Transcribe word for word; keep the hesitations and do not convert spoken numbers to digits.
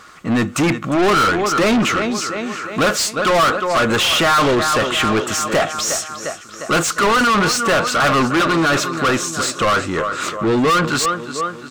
In the deep water, it's dangerous. Let's start by the shallow section with the steps. Let's go in on the steps. I have a really nice place to start here. We'll learn to